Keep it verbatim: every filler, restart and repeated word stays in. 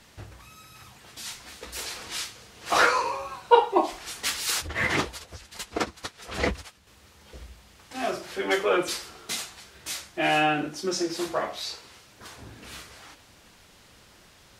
Yeah, it's between my clothes. And it's missing some props.